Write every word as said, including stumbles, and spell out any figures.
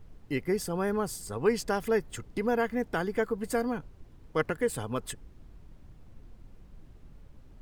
एकै समयमा सबै स्टाफलाई छुट्टीमा राख्ने तालिकाको विचारमा पटक्कै सहमत छु।